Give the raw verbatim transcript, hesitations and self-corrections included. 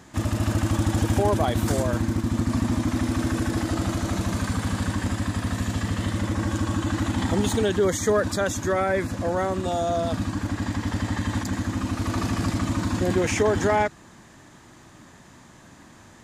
It's a four by four. I'm just going to do a short test drive around the... I'm going to do a short drive.